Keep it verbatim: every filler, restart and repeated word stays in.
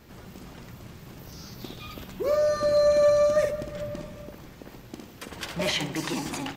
Mission begins in